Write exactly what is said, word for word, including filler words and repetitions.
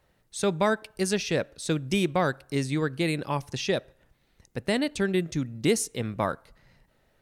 So bark is a ship. So debark is you are getting off the ship. But then it turned into disembark.